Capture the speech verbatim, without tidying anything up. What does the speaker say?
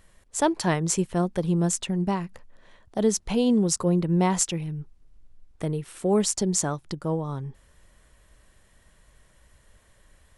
Sometimes he felt that he must turn back, that his pain was going to master him. Then he forced himself to go on.